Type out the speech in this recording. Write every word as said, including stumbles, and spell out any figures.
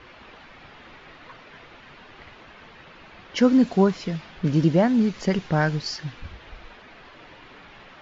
Черный кофе, деревянный царь паруса.